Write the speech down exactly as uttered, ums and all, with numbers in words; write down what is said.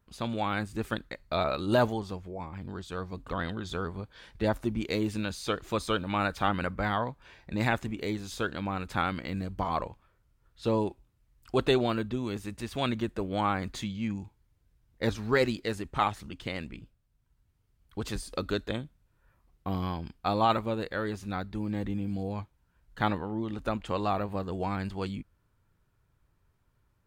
some wines, different uh, levels of wine, Reserva, grain Reserva. They have to be aged in a cert- for a certain amount of time in a barrel, and they have to be aged a certain amount of time in a bottle. So what they want to do is they just want to get the wine to you as ready as it possibly can be, which is a good thing. Um, a lot of other areas are not doing that anymore. Kind of a rule of thumb to a lot of other wines where you